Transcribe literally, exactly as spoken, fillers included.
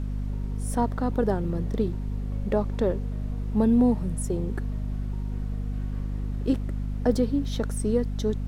ਸਾਬਕਾ ਪ੍ਰਧਾਨ ਮੰਤਰੀ ਡਾਕਟਰ ਮਨਮੋਹਨ ਸਿੰਘ ਇੱਕ ਅਜਿਹੀ ਸ਼ਖਸੀਅਤ ਜੋ